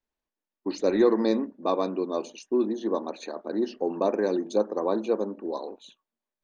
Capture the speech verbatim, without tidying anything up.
Posteriorment va abandonar els estudis i va marxar a París on va realitzar treballs eventuals.